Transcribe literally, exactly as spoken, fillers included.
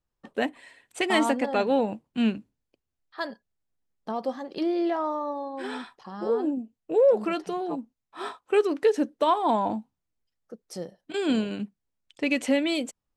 어때? 최근에 나는 시작했다고? 응. 한, 나도 한 일 년 반 오, 오, 정도 그래도, 돼가고, 그래도 꽤 됐다. 그치? 어, 음, 되게 재미,